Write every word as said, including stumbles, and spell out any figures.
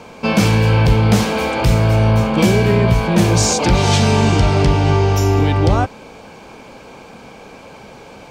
But if you're stuck around with what